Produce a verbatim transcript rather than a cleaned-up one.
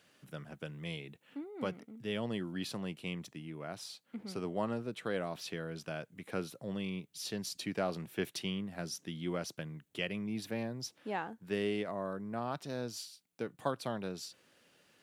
of them have been made, mm. but they only recently came to the U S. Mm-hmm. So the one of the trade-offs here is that because only since two thousand fifteen has the U S been getting these vans, yeah, they are not as, the parts aren't as